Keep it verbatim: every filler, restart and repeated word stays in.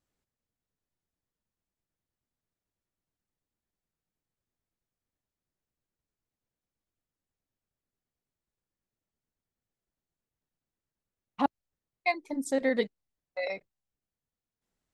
How am considered a